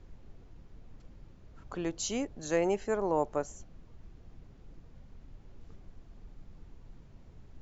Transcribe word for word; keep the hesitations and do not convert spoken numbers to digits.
включи дженнифер лопес